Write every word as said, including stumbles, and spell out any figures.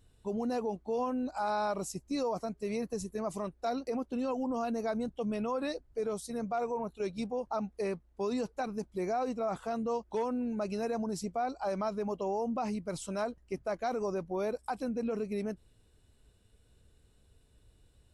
comuna de Concón ha resistido bastante bien este sistema frontal. Hemos tenido algunos anegamientos menores, pero sin embargo nuestro equipo ha eh, podido estar desplegado y trabajando con maquinaria municipal, además de motobombas y personal que está a cargo de poder atender los requerimientos.